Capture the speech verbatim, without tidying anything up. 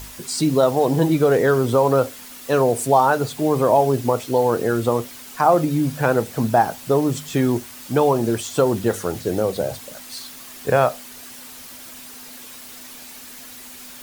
at sea level, and then you go to Arizona and it'll fly. The scores are always much lower in Arizona. How do you kind of combat those two, knowing they're so different in those aspects? Yeah.